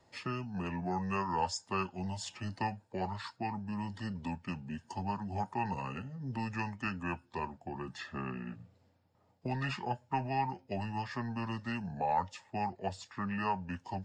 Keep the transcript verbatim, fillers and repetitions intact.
মেলবোর্নের রাস্তায় অনুষ্ঠিত পরস্পর বিরোধী দুটি বিক্ষোভের ঘটনায় দুজনকে গ্রেপ্তার করেছে। উনিশ অক্টোবর অভিবাসন বিরোধী মার্চ ফর অস্ট্রেলিয়া বিক্ষোভ